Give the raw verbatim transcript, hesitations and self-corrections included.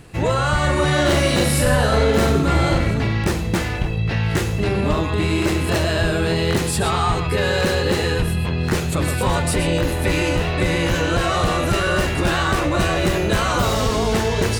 What will you sell your mother? It won't be very talkative. From fourteen feet below the ground, well, you know it.